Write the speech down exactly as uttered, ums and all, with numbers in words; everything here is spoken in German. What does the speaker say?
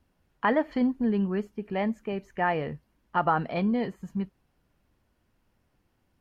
Alle finden Linguistic Landscapes geil, aber am Ende ist es mir